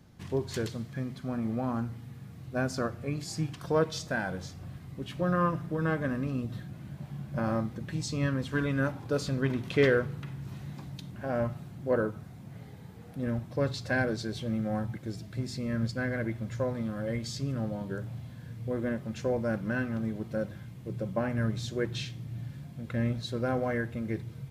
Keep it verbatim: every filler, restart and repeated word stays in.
book says on pin twenty-one. That's our A C clutch status, which we're not we're not going to need. Um, the P C M is really not doesn't really care uh, what our you know clutch status is anymore, because the P C M is not going to be controlling our A C no longer. We're going to control that manually with that with the binary switch. Okay, so that wire can get